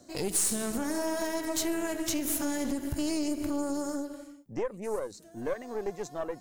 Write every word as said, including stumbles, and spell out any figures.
It's a right to rectify the people. Dear viewers, learning religious knowledge